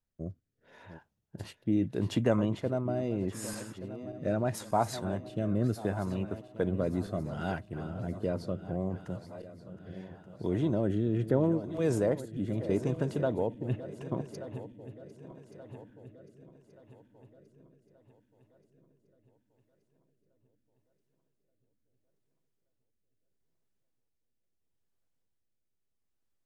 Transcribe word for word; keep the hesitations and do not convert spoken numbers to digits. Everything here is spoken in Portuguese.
Acho que antigamente era mais era mais fácil, né? Tinha menos ferramentas para invadir sua máquina, hackear sua conta. Hoje não, hoje a gente tem um, um exército de gente aí tentando te dar golpe, né? Então,